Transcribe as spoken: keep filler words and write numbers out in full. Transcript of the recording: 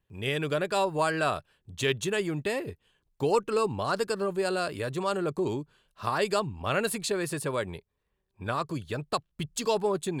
నేను గనక వాళ్ళ జడ్జినయ్యుంటే కోర్టులో మాదకద్రవ్యాల యజమానులకు హాయిగా మరణశిక్ష వేసేసేవాడిని. నాకు ఎంత పిచ్చి కోపం వచ్చింది.